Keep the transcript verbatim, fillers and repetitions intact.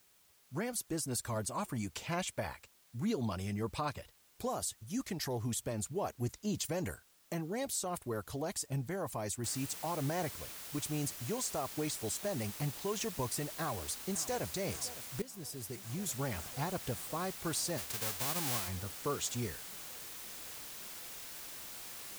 Ramps Business Cards offer you cash back, real money in your pocket. Plus, you control who spends what with each vendor. And Ramps software collects and verifies receipts automatically, which means you'll stop wasteful spending and close your books in hours instead of days. Businesses that use Ramp add up to five percent to their bottom line the first year.